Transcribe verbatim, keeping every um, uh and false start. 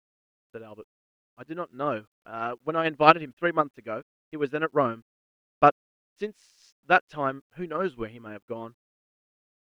said Albert. I do not know. Uh, when I invited him three months ago, he was then at Rome. But since that time, who knows where he may have gone.